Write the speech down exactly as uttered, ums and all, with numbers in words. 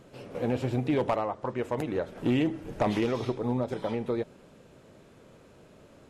en ese sentido para las propias familias y también lo que supone un acercamiento de